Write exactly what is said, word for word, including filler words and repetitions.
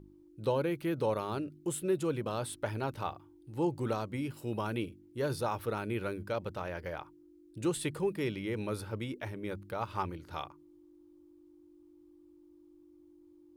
دورے کے دوران اس نے جو لباس پہنا تھا وہ گلابی خوبانی یا زعفرانی رنگ کا بتایا گیا، جو سکھوں کے لیے مذہبی اہمیت کا حامل تھا۔